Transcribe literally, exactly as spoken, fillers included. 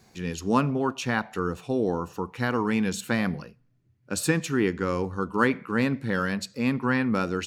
is one more chapter of horror for Katerina's family. A century ago, her great-grandparents and grandmothers